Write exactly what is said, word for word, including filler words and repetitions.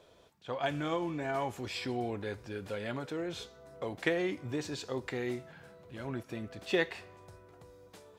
So I know now for sure that the diameter is okay, this is okay. The only thing to check